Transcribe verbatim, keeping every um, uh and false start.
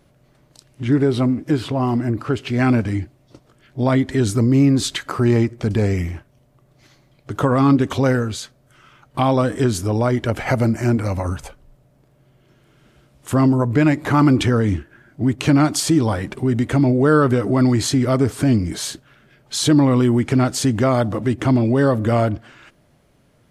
Judaism, Islam, and Christianity, light is the means to create the day. The Quran declares, Allah is the light of heaven and of earth. From rabbinic commentary, we cannot see light. We become aware of it when we see other things. Similarly, we cannot see God, but become aware of God